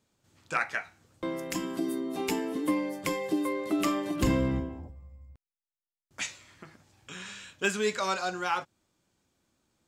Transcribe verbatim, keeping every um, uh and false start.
Taca! This week on Unwrapped.